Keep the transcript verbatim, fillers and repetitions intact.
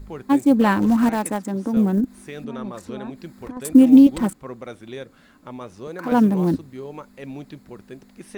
हा जेब्ला महाराजाजों दंमोन काश्मीरनि थासारि खालामदोंमोन